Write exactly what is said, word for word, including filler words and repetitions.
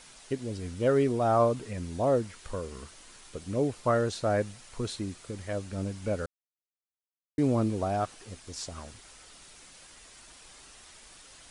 It was a very loud and large purr, but no fireside pussy could have done it better. Everyone laughed at the sound.